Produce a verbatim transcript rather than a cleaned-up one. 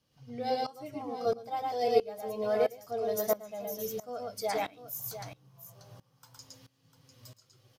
Luego firmó un contrato de ligas menores con los San Francisco Giants.